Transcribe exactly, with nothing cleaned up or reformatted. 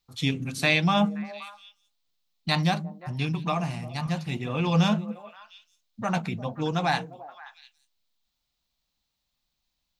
Triệu lượt xem á, nhanh nhất, hình như lúc đó là nhanh nhất thế giới luôn á, đó là kỷ lục luôn đó bạn.